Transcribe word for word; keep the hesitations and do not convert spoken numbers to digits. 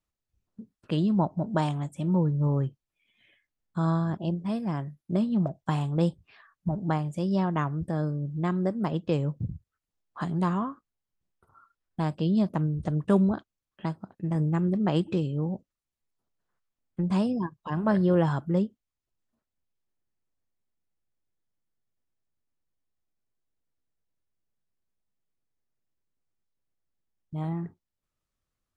kiểu như một một bàn là sẽ mười người. Ờ, em thấy là nếu như một bàn đi, một bàn sẽ dao động từ năm đến bảy triệu khoảng đó, là kiểu như tầm tầm trung á, là từ năm đến bảy triệu. Anh thấy là khoảng bao nhiêu là hợp lý? Dạ.